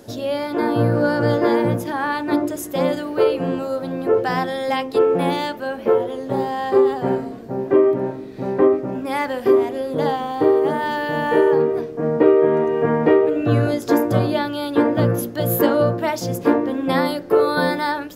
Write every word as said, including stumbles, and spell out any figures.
Yeah, now you over there, it's hard not to stare the way you're moving your body like you never had a love, never had a love. When you was just a young and you looked but so precious, but now you're growing up,